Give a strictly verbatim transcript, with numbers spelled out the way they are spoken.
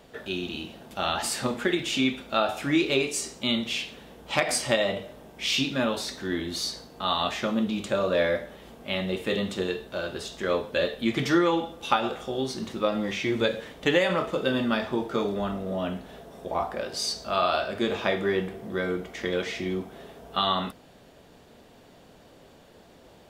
eighty. Uh, so pretty cheap. Uh, three eighths inch hex head sheet metal screws. Uh, show them in detail there. And they fit into uh, this drill bit. You could drill pilot holes into the bottom of your shoe, but today I'm going to put them in my Hoka one one Huacas, uh, a good hybrid road trail shoe. Um,